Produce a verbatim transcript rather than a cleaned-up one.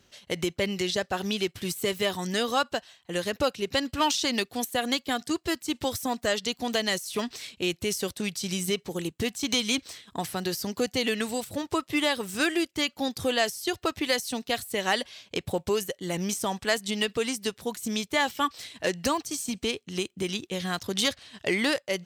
Des peines déjà parmi les plus sévères en Europe. À leur époque, les peines planchers ne concernaient qu'un tout petit pourcentage des condamnations et étaient surtout utilisées pour les petits délits. Enfin, de son côté, le nouveau Front populaire veut lutter contre la surpopulation carcérale et propose la mise en place d'une police de proximité afin d'anticiper les délits et réintroduire le